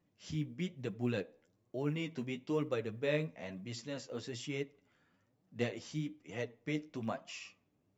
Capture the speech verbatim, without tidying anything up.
He bit the bullet, only to be told by the bank and business associate that he had paid too much